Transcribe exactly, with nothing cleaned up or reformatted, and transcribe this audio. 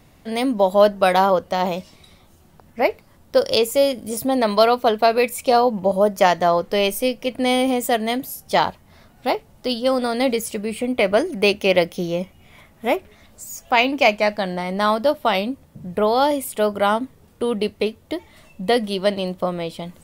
Name बहुत बड़ा होता है, राइट। तो ऐसे जिसमें नंबर ऑफ अल्फ़ाबेट्स क्या हो, बहुत ज़्यादा हो, तो ऐसे कितने हैं सरनेम्स, चार, राइट। तो ये उन्होंने डिस्ट्रीब्यूशन टेबल दे के रखी है, राइट। फाइंड क्या क्या करना है, now the find draw a histogram to depict the given information.